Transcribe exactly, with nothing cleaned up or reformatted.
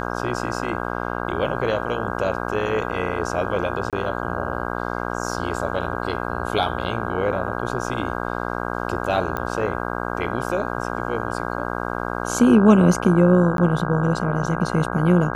Sí, sí, sí. Y bueno, quería preguntarte, eh, ¿estabas bailando ese día como, si estás bailando que como un flamenco, era una cosa así? ¿Qué tal? No sé. ¿Te gusta ese tipo de música? Sí, bueno, es que yo, bueno, supongo que lo sabrás ya que soy española.